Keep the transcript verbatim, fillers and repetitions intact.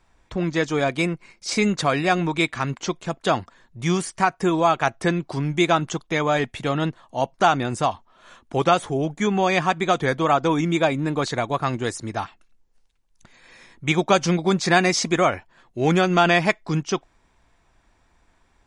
통제조약인 신전략무기 감축협정 뉴스타트와 같은 군비 감축 대화일 필요는 없다면서 보다 소규모의 합의가 되더라도 의미가 있는 것이라고 강조했습니다. 미국과 중국은 지난해 십일월 오 년 만에 핵 군축